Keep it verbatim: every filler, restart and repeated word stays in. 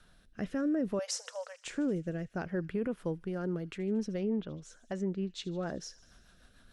I found my voice and told her truly that I thought her beautiful beyond my dreams of angels, as indeed she was.